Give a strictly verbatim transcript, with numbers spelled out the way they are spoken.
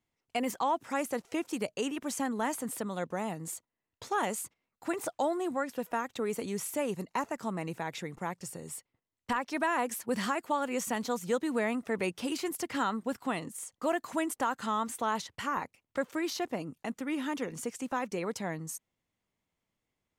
And is all priced at fifty to eighty percent less than similar brands. Plus, Quince only works with factories that use safe and ethical manufacturing practices. Pack your bags with high-quality essentials you'll be wearing for vacations to come with Quince. Go to quince.com slash pack for free shipping and three sixty-five day returns.